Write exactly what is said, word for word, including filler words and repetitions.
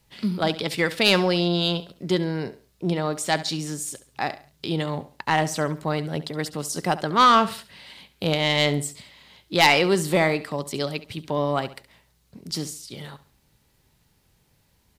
Mm-hmm. Like if your family didn't, you know, accept Jesus, at, you know, at a certain point, like you were supposed to cut them off. And yeah, it was very culty. Like people like just, you know,